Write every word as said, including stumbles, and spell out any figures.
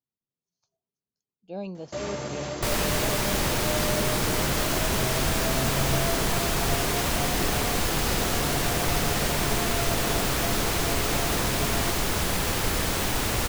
During the third